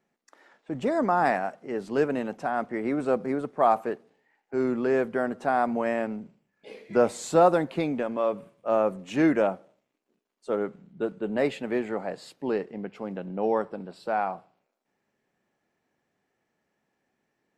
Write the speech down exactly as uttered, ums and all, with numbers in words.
So Jeremiah is living in a time period. He was a he was a prophet who lived during a time when the southern kingdom of, of Judah, sort of the, the nation of Israel, has split in between the north and the south.